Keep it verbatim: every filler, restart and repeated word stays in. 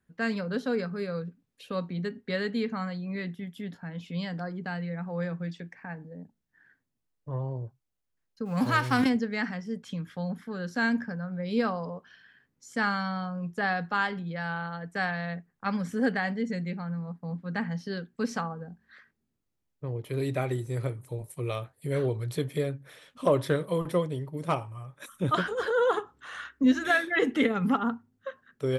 但有的时候也会有说别的别的地方的音乐剧剧团巡演到意大利，然后我也会去看这样。哦就文化方哦，面这边还是挺丰富的，虽然可能没有像在巴黎啊、在阿姆斯特丹这些地方那么丰富，但还是不少的。那我觉得意大利已经很丰富了，因为我们这边号称欧洲宁古塔嘛。你是在瑞典吗？